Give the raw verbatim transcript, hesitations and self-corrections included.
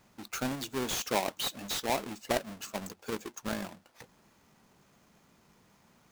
with transverse stripes and slightly flattened from the perfect round.